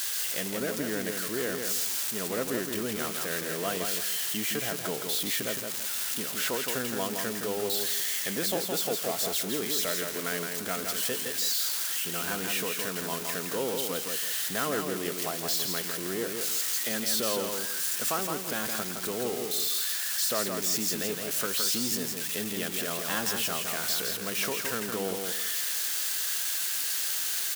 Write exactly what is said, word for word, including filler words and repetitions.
And whenever you're in a career, you know, whatever you're doing out there in your life, you should have goals. You should have, you know, short-term, long-term goals. And this whole, this whole process really started when I got into fitness, you know, having short-term and long-term goals. But now I really apply this to my career. And so if I look back on goals, starting with season eight, my first season in the N P L as a shoutcaster, my short-term goal